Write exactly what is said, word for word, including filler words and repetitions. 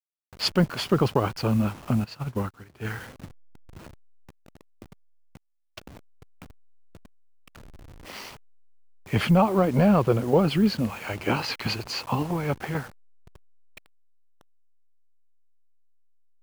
sprinkle, sprinkle spots on the on the sidewalk right there. If not right now, then it was recently, I guess, because it's all the way up here.